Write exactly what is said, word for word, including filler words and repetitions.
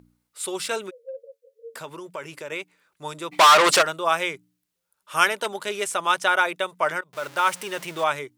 Social media ते ख़बरूं पढ़ी करे मुंहिंजो पारो चढ़ंदो आहे। हाणे त मूंखे इहे समाचार आइटम पढ़णु बर्दाश्त ई न थींदो आहे।